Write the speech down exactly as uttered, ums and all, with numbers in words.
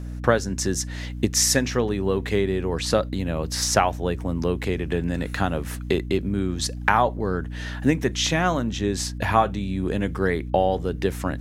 presence is it's centrally located, or you know, it's South Lakeland located, and then it kind of it, it moves outward. I think the challenge is, how do you integrate all the different